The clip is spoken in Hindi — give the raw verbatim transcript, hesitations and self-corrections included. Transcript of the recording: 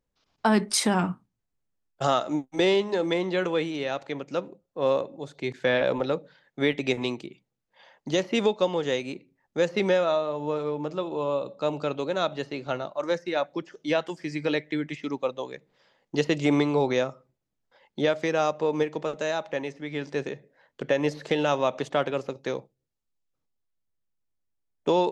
अच्छा। हाँ, मेन मेन जड़ वही है आपके, मतलब अ, उसकी फै मतलब वेट गेनिंग की। जैसे ही वो कम हो जाएगी, वैसे ही मैं अ, वो मतलब अ, कम कर दोगे ना आप जैसे ही खाना, और वैसे ही आप कुछ या तो फिजिकल एक्टिविटी शुरू कर दोगे, जैसे जिमिंग हो गया, या फिर आप, मेरे को पता है आप टेनिस भी खेलते थे, तो टेनिस खेलना आप वापस स्टार्ट कर सकते हो। तो